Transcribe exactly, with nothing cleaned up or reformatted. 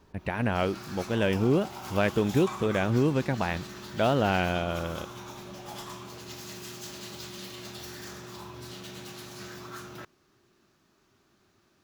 Trả nợ một cái lời hứa vài tuần trước tôi đã hứa với các bạn, đó là